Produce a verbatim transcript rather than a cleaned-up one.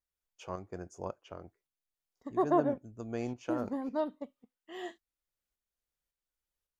chunk and its let chunk. Even the, the main chunk.